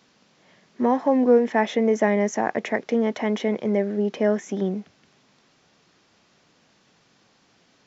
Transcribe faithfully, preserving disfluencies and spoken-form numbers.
more homegrown fashion designers are attracting attention in the retail scene